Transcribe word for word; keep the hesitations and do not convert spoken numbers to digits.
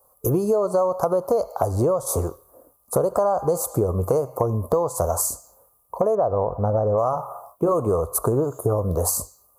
エビ餃子を食べて味を知る。それからレシピを見てポイントを探す。これらの流れは料理を作る基本です。